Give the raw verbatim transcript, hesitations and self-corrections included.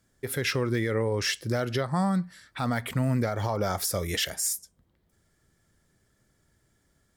فشرده رشد در جهان همکنون در حال افزایش است.